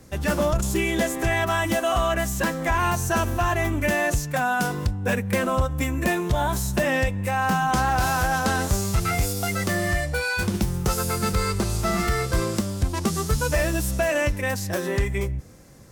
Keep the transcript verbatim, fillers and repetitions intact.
Llavors si les treballadores a casa faren gresca, perquè no tindrem masteques. Del espere que s'allegui